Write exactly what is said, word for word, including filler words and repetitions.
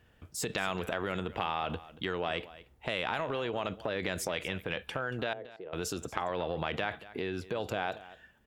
sit down with everyone in the pod, you're like, hey, I don't really want to play against like infinite turn decks. You know, this is the power level my deck is built at.